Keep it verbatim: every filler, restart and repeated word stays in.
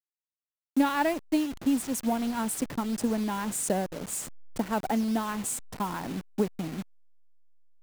You know, I don't think he's just wanting us to come to a nice service, to have a nice time with him.